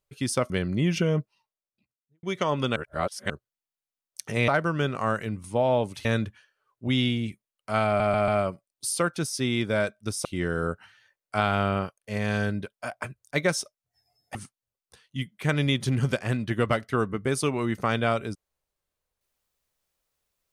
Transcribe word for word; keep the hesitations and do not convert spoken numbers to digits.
he suffered amnesia. We call him the Night Gods. And Cybermen are involved, and we uh, start to see that the here, uh, and I, I guess I've, you kind of need to know the end to go back through it. But basically, what we find out is